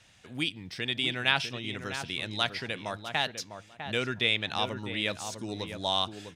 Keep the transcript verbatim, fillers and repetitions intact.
Wheaton, Trinity Wheaton, International Trinity University, International and lectured at Marquette, Marquette, Notre Dame, and Ave Maria School of Law.